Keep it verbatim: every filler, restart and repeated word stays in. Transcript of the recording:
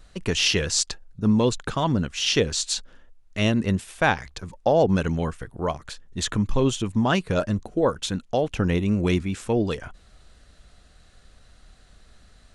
Like a schist, the most common of schists, and in fact of all metamorphic rocks, is composed of mica and quartz in alternating wavy folia.